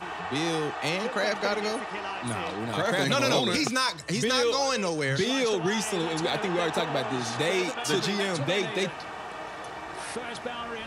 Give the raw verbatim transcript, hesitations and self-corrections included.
Bill and Kraft gotta go? No, we're not. Kraft no, no, no. no. He's not. He's Bill, not going nowhere. Bill recently, I think we already talked about this. They, the G M, they, they. First boundary.